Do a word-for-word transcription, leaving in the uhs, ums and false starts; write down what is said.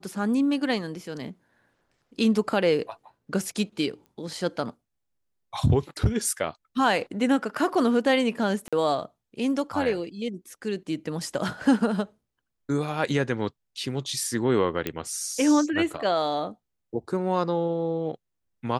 とさんにんめぐらいなんですよね。インドカレーあ、が好きっておっしゃったの。あ本当ですか？はい。で、なんか過去のふたりに関しては、インドカレーはい。を家で作るって言ってました。うわー、いやでも気持ちすごいわかりまえ、本す。当ですなんか、か？僕もあのー